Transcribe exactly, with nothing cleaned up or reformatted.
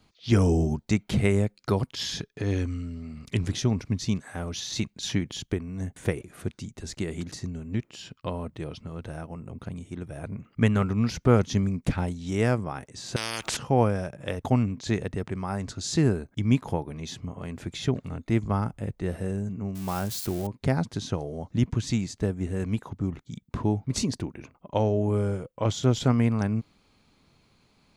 Jo, det kan jeg godt. Øhm, infektionsmedicin er jo sindssygt spændende fag, fordi der sker hele tiden noget nyt, og det er også noget, der er rundt omkring i hele verden. Men når du nu spørger til min karrierevej, så tror jeg, at grunden til, at jeg blev meget interesseret i mikroorganismer og infektioner, det var, at jeg havde nogle meget store kærestesorger, lige præcis da vi havde mikrobiologi på medicinstudiet. Og, øh, og så som en eller anden